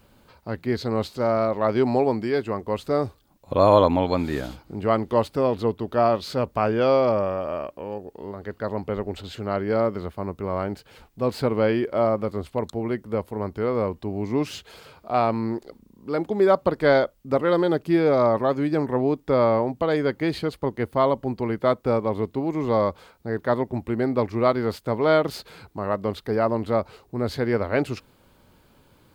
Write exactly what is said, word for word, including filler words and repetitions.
Aquí és la nostra ràdio. Molt bon dia, Joan Costa. Hola, hola, molt bon dia. Joan Costa, dels autocars Palla, o en aquest cas l'empresa concessionària, des de fa una pila d'anys, del servei de transport públic de Formentera, d'autobusos. Um, L'hem convidat perquè darrerament aquí a Ràdio Illa hem rebut uh, un parell de queixes pel que fa a la puntualitat uh, dels autobusos, uh, en aquest cas el compliment dels horaris establerts, malgrat doncs, que hi ha doncs, uh, una sèrie d'avenços